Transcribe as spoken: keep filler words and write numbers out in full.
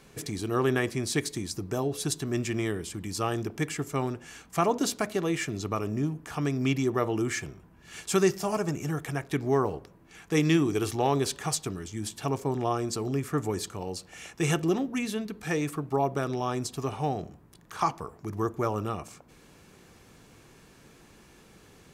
fifties and early nineteen sixties, the Bell system engineers who designed the picture phone followed the speculations about a new coming media revolution. So they thought of an interconnected world. They knew that as long as customers used telephone lines only for voice calls, they had little reason to pay for broadband lines to the home. Copper would work well enough.